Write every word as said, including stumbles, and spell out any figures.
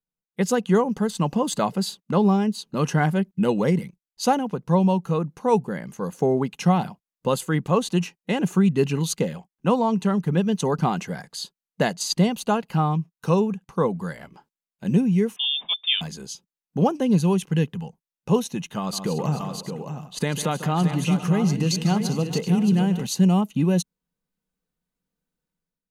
It's like your own personal post office. No lines, no traffic, no waiting. Sign up with promo code PROGRAM for a four-week trial, plus free postage and a free digital scale. No long-term commitments or contracts. That's Stamps dot com, code PROGRAM. A new year rises. But one thing is always predictable. Postage costs go up. Go up. Stamps dot com gives you crazy discounts of up to eighty-nine percent off U S